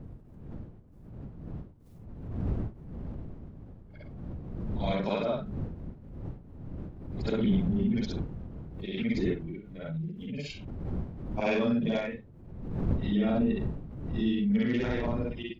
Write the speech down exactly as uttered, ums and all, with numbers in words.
Arkada tabii yenir tabii. Ekmek de yapılıyor. Yani yenir. Hayvanın yani yani e, memeli hayvanların